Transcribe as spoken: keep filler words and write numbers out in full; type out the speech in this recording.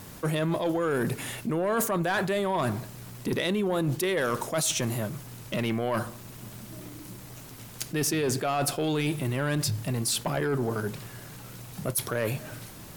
for him a word, nor from that day on did anyone dare question him anymore. This is God's holy, inerrant, and inspired word. Let's pray.